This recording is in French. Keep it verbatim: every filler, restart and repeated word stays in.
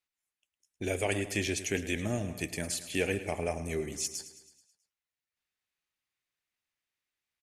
La variété gestuelle des mains ont été inspirées par l'art néo-iste.